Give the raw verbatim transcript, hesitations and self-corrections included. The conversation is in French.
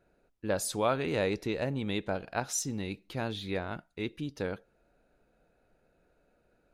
La soirée a été animée par Arsiné Kagian et Peter.